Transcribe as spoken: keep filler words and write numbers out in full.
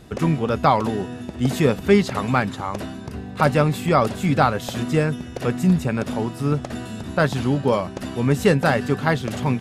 中国的道路的确非常漫长，它将需要巨大的时间和金钱的投资。但是如果我们现在就开始创